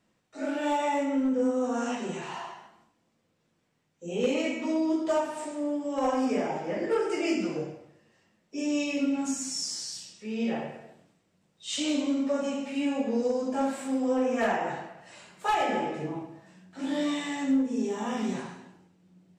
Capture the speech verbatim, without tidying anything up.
Prendo aria e butta fuori aria. Gli ultimi due. Inspira. Scendi un po' di più, butta fuori aria. Fai l'ultimo. Prendi aria